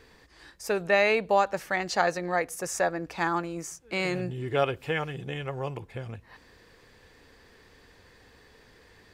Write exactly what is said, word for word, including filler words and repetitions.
So they bought the franchising rights to seven counties in... And you got a county in Anne Arundel County.